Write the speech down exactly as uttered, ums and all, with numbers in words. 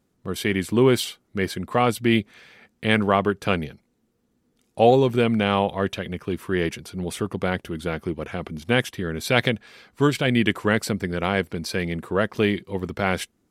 Mercedes Lewis, Mason Crosby, and Robert Tonyan. All of them now are technically free agents, and we'll circle back to exactly what happens next here in a second. First, I need to correct something that I have been saying incorrectly over the past